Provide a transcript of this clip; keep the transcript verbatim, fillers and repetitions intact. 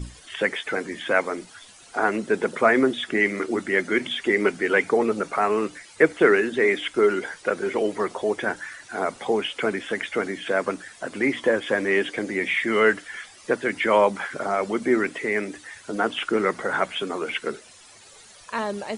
six twenty-seven. And the deployment scheme would be a good scheme. It'd be like going on the panel. If there is a school that is over quota uh, post twenty-six twenty-seven, at least S N As can be assured that their job uh, would be retained in that school or perhaps another school. Um, I